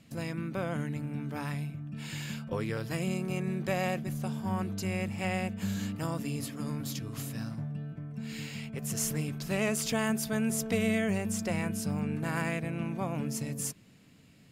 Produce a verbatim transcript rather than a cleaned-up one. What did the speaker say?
flame burning bright, or you're laying in bed with a haunted head and all these rooms to fill. It's a sleepless trance when spirits dance all night and won't sit still.